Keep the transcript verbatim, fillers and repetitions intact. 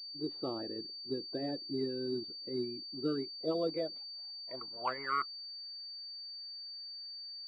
decided that that is a very elegant and rare